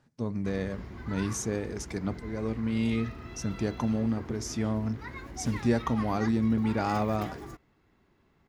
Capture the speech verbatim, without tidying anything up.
donde me dice es que no podía dormir, sentía como una presión, sentía como alguien me miraba